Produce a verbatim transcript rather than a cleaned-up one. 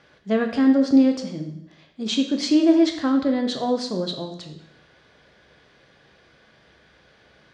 There were candles near to him, and she could see that his countenance also was altered.